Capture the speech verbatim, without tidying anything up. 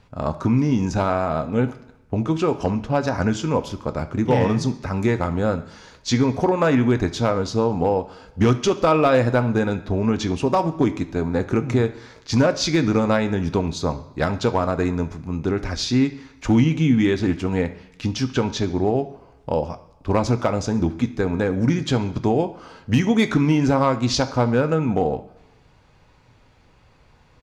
어, 금리 인상을 본격적으로 검토하지 않을 수는 없을 거다. 그리고 예. 어느 단계에 가면 지금 코로나십구에 대처하면서 뭐 몇 조 달러에 해당되는 돈을 지금 쏟아붓고 있기 때문에 그렇게 지나치게 늘어나 있는 유동성, 양적 완화되어 있는 부분들을 다시 조이기 위해서 일종의 긴축 정책으로 어, 돌아설 가능성이 높기 때문에 우리 정부도 미국이 금리 인상하기 시작하면은 뭐